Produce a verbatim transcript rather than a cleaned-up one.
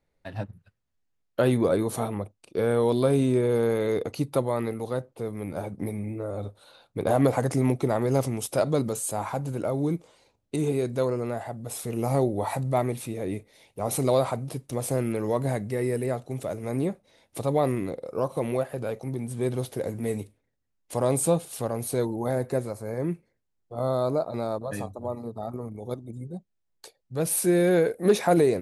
الهدف ده. ايوه ايوه فاهمك. أه والله، أه اكيد طبعا اللغات من أه من أه من اهم الحاجات اللي ممكن اعملها في المستقبل، بس هحدد الاول ايه هي الدولة اللي انا حابب اسافر لها وحابب اعمل فيها ايه. يعني مثلا لو انا حددت مثلا ان الواجهة الجاية ليا هتكون في المانيا، فطبعا رقم واحد هيكون بالنسبة لي دراسة الالماني. فرنسا فرنساوي، وهكذا، فاهم؟ فلا انا بسعى ايوه. طبعا لتعلم اللغات الجديدة، بس أه مش حاليا.